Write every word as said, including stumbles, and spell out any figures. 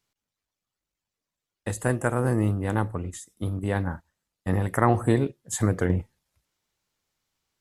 Está enterrado en Indianápolis, Indiana, en el Crown Hill Cemetery.